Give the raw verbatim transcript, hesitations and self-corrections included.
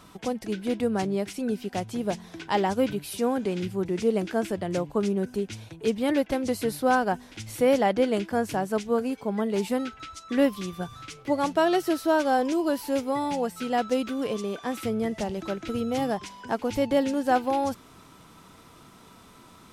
contribuer de manière significative à la réduction des niveaux de délinquance dans leur communauté. Eh bien, le thème de ce soir, c'est la délinquance à Zabori, comment les jeunes le vivent. Pour en parler ce soir, nous recevons Wassila Beidou, elle est enseignante à l'école primaire. À côté d'elle, nous avons